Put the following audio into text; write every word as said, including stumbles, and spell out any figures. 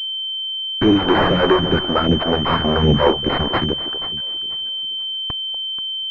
We decided that management had no doubt